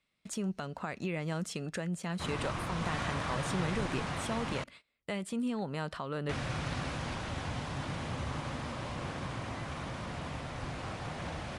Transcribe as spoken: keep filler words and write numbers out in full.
境板块依然邀请专家学者放大探讨新闻热点焦点。那今天我们要讨论的